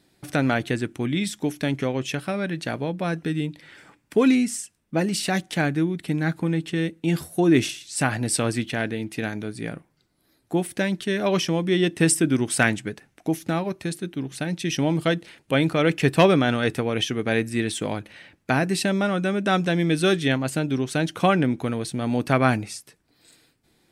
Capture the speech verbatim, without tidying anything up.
رفتن مرکز پلیس، گفتن که آقا چه خبره، جواب باید بدین. پلیس ولی شک کرده بود که نکنه که این خودش صحنه سازی کرده این تیراندازی رو. گفتن که آقا شما بیا یه تست دروغ سنج بده. گفت نه آقا تست دروغ سنج چیه؟ شما میخواید با این کارا کتاب منو اعتبارش رو ببرید زیر سوال. بعدش هم من آدم دمدمی مزاجی ام، اصلا دروغ سنج کار نمیکنه واسه من، معتبر نیست.